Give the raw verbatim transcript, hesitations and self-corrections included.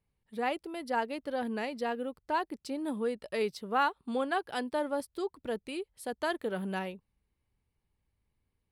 रातिमे जागैत रहनाय जागरूकताक चिह्न होइत अछि वा मोनक अन्तर्वस्तुक प्रति सतर्क रहनाय।